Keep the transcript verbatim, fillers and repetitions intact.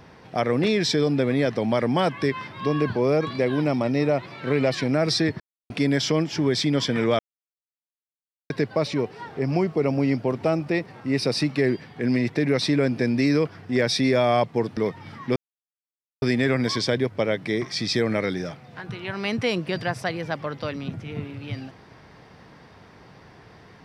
a reunirse, donde venir a tomar mate, donde poder de alguna manera relacionarse con quienes son sus vecinos en el barrio. Este espacio es muy pero muy importante y es así que el Ministerio así lo ha entendido y así ha aportado los dineros necesarios para que se hiciera una realidad. Anteriormente, ¿en qué otras áreas aportó el Ministerio de Vivienda?